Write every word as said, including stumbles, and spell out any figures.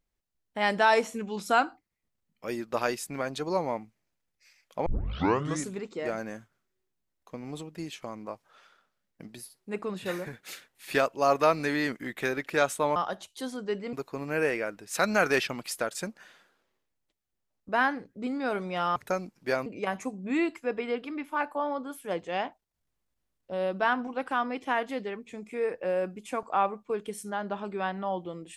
Yani daha iyisini bulsan. Hayır, daha iyisini bence bulamam. Ama nasıl biri ki? Yani konumuz bu değil şu anda. Biz Ne konuşalım? fiyatlardan, ne bileyim, ülkeleri kıyaslamak Aa, açıkçası dedim da konu nereye geldi? Sen nerede yaşamak istersin? ben bilmiyorum ya. Baktan bir an Yani çok büyük ve belirgin bir fark olmadığı sürece e, ben burada kalmayı tercih ederim. Çünkü e, birçok Avrupa ülkesinden daha güvenli olduğunu